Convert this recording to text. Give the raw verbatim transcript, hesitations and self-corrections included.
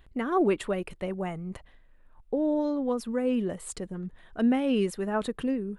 Now which way could they wend? All was rayless to them, a maze without a clue.